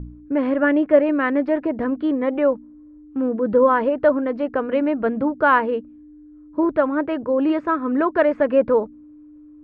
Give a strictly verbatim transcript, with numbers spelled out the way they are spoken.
महिरबानी करे मैनेजर खे धमकी न ॾियो। मूं ॿुधो आहे त हुन जे कमरे में बंदूक आहे। हू तव्हां ते गोलीअ सां हमिलो करे सघे थो।